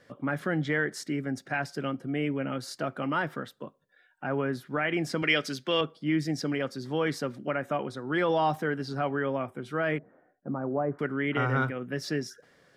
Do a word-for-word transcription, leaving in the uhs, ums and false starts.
My friend Jarrett Stevens passed it on to me when I was stuck on my first book. I was writing somebody else's book, using somebody else's voice of what I thought was a real author. This is how real authors write. And my wife would read it uh-huh. and go, this is,